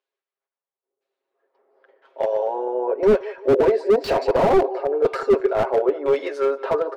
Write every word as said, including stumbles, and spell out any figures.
哦，因为我我一直想不到他那个特别的爱好，我以为一直他这个